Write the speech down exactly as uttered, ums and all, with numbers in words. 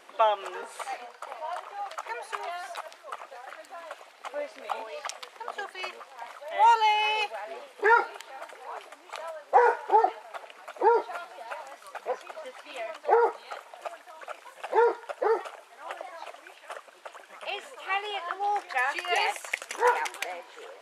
Bums. Come, Sophie. Where's me? Come, Sophie. Wally! Is Kelly at the water? She is. Yes. Yeah, there she is.